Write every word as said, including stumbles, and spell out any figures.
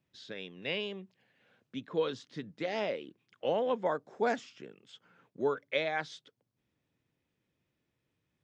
same name, because today all of our questions were asked